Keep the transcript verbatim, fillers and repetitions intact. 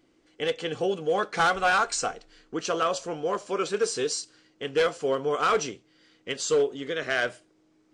And it can hold more carbon dioxide, which allows for more photosynthesis and therefore more algae. And so you're going to have